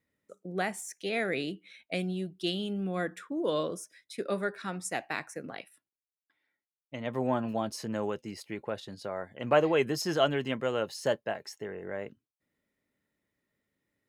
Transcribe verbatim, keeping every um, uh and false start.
less scary and you gain more tools to overcome setbacks in life. And everyone wants to know what these three questions are. And by the way, this is under the umbrella of setbacks theory, right?